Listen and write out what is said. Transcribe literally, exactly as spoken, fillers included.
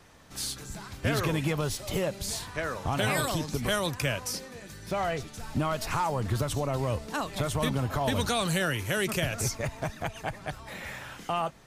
He's going to give us tips Harold. on Harold. how to keep the Harold Katz. Sorry. No, it's Howard, because that's what I wrote. Oh, okay. So that's what people, I'm going to call him. People him. call him Harry. Harry Katz. uh,